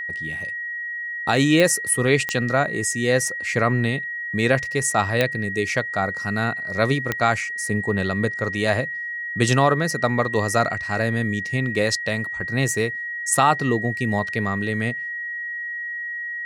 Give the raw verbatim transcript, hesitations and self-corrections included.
کیا ہے۔ آئی A S Suresh Chandra, a C S شرم نے میرٹھ کے سہایک ندیشک کارخانہ روی پرکاش سنگھ کو نلمبت کر دیا ہے۔ بجنور میں ستمبر دو ہزار اٹھارہ میں میتھین گیس ٹینک پھٹنے سے سات لوگوں کی موت کے معاملے میں